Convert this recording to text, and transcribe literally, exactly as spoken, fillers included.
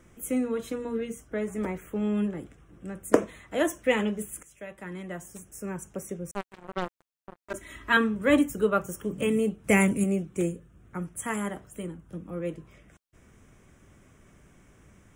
watching movies, pressing my phone, like nothing. I just pray I know this strike can end as soon as possible. I'm ready to go back to school anytime, any day. I'm tired of staying at home already.